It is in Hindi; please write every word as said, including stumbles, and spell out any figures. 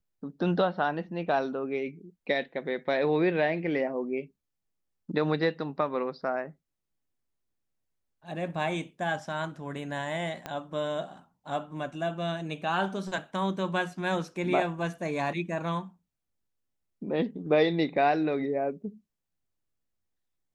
तुम तो आसानी से निकाल दोगे कैट का पेपर, वो भी रैंक ले आओगे, जो मुझे तुम पर भरोसा है। अरे भाई इतना आसान थोड़ी ना है। अब अब मतलब निकाल तो सकता हूँ, तो बस मैं उसके लिए बा, अब बस तैयारी कर रहा हूँ। नहीं भाई, निकाल लोगे यार।